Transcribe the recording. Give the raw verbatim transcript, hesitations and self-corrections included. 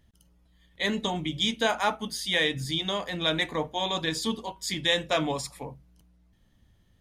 Entombigita apud sia edzino en la nekropolo de sudokcidenta Moskvo.